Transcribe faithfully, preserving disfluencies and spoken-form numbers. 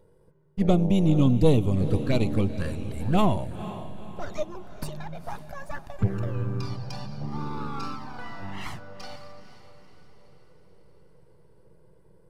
I bambini non devono toccare i coltelli, no! Volevo cucinare qualcosa per te.